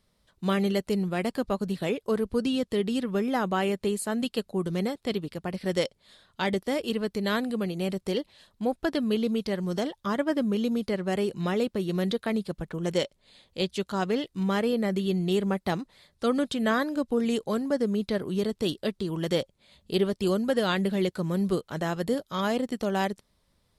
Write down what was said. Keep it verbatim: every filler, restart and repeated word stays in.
மாநிலத்தின் வடக்கு பகுதிகள் ஒரு புதிய திடீர் வெள்ள அபாயத்தை சந்திக்கக்கூடும் என தெரிவிக்கப்படுகிறது. அடுத்த இருபத்தி நான்கு மணி நேரத்தில் முப்பது மில்லிமீட்டர் முதல் அறுபது மில்லிமீட்டர் வரை மழை பெய்யும் என்று கணிக்கப்பட்டுள்ளது. எச்சுக்காவில் மரே நதியின் நீர்மட்டம் தொன்னூற்றி நான்கு புள்ளி ஒன்பது மீட்டர் உயரத்தை எட்டியுள்ளது. இருபத்தி ஒன்பது ஆண்டுகளுக்கு முன்பு, அதாவது ஆயிரத்தி தொள்ளாயிரத்தி